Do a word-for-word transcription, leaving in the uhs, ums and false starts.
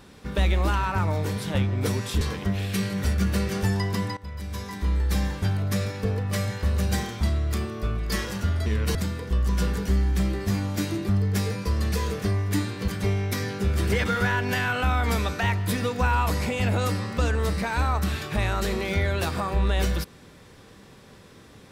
Begging loud, I don't take no change. Heavy right now, alarm with my back to the wall. Can't help but recall how they nearly hung me.